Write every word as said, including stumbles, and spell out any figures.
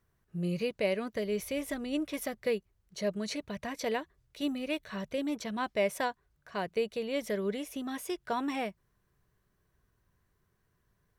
मेरे पैरों तले से ज़मीन खिसक गई जब मुझे पता चला कि मेरे खाते में जमा पैसा खाते के लिए ज़रूरी सीमा से कम है।